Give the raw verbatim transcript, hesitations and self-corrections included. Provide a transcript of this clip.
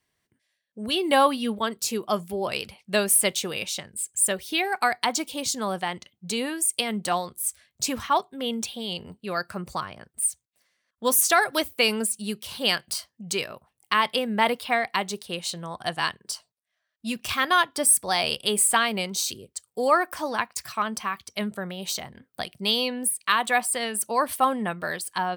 We know you want to avoid those situations. So here are educational event do's and don'ts to help maintain your compliance. We'll start with things you can't do at a Medicare educational event. You cannot display a sign-in sheet or collect contact information like names, addresses, or phone numbers of